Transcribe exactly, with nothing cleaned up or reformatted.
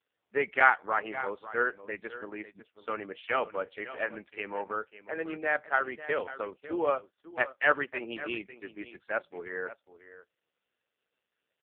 They got Raheem Mostert. They just released Sony Michel, but Chase Edmonds came over, and then you nabbed Tyreek Hill. So Tua has everything he needs to be successful here.